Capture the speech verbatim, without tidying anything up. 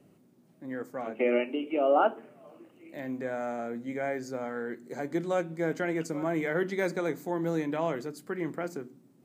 and you're a fraud. Okay, Randy, you a lot. And uh, you guys are, uh, good luck uh, trying to get some money. I heard you guys got like four million dollars. That's pretty impressive.